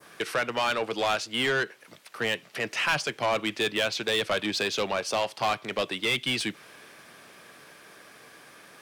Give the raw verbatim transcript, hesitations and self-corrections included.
good friend of mine over the last year. Fantastic pod we did yesterday, if I do say so myself, talking about the Yankees. We